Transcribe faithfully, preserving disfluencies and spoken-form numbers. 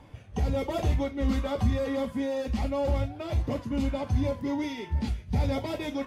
Tell your body good me with a play your feet. I know one night touch me with a play your week. Tell your body good.